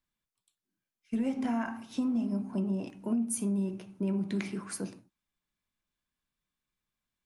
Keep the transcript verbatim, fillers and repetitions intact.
Хэрвээ та хэн нэгэн хүний үн цэнийг нэмэгдүүлэхийг хүсвэл